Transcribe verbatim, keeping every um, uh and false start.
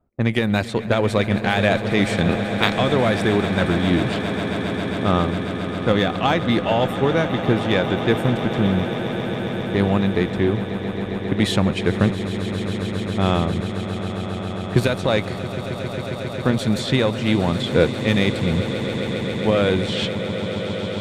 And again, that's that was like an adaptation. Otherwise, they would have never used. Um, so yeah, I'd be all for that because yeah, the difference between day one and day two could be so much different. Um, because that's like, for instance, C L G once at N A team was